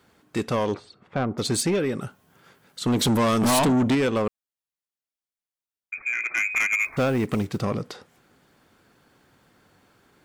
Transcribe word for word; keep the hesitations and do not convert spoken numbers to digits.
nittio-tals fantasy-serierna. Som liksom var en ja. stor del av Sverige på nittiotalet.